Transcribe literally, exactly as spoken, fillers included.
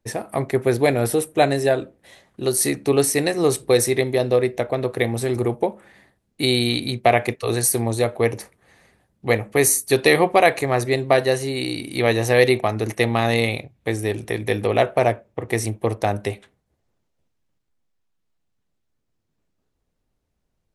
Esa, aunque pues bueno, esos planes ya los, si tú los tienes, los puedes ir enviando ahorita cuando creemos el grupo y, y para que todos estemos de acuerdo. Bueno, pues yo te dejo para que más bien vayas y, y vayas averiguando el tema de, pues del, del, del dólar para, porque es importante.